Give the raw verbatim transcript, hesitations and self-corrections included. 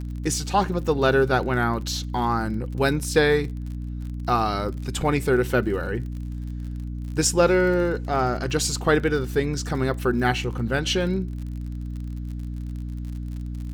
is to talk about the letter that went out on Wednesday, uh, the twenty-third of February. This letter uh, addresses quite a bit of the things coming up for National Convention.